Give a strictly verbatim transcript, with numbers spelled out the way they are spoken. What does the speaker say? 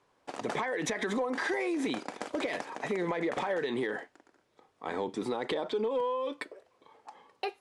The pirate detector's going crazy. Look at it. I think there might be a pirate in here. I hope it's not Captain Hook. It's